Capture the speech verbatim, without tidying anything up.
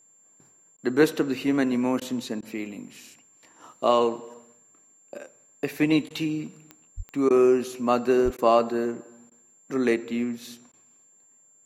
the best of the human emotions and feelings. Our affinity towards mother, father, relatives,